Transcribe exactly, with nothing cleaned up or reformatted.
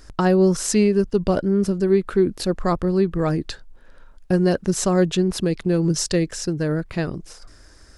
I will see that the buttons of the recruits are properly bright, and that the sergeants make no mistakes in their accounts.